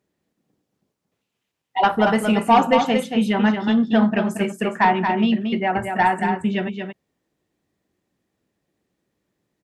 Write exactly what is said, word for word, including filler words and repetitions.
Ela falou assim, eu posso deixar esse pijama aqui, então, para vocês trocarem para mim, porque delas trazem o pijama.